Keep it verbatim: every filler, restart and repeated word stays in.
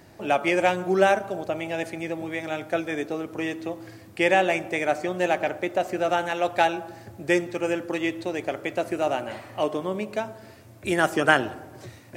La piedra angular, como también ha definido muy bien el alcalde de todo el proyecto, que era la integración de la carpeta ciudadana local dentro del proyecto de carpeta ciudadana autonómica y nacional.